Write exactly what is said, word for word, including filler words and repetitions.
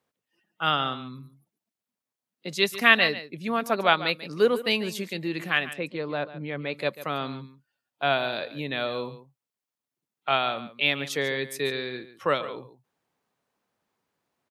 Um, it just kind of, if you want to talk about making little things that you can do to kind of take your le- your makeup from, uh, you know, um, amateur to pro.